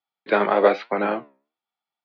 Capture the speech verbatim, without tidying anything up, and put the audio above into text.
عوض کنم؟